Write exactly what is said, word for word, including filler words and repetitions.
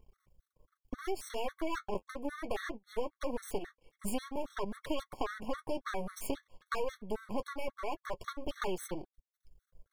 মই ইয়াৰ পৰা অক্টোবৰৰ দ্বাৰা বিৰত হৈছিলোঁ, যিয়ে মোক সন্মুখে খৰধৰকৈ পঢ়িছিল আৰু দুৰ্ঘটনাৰ পৰা কথা বিচাৰিছিল।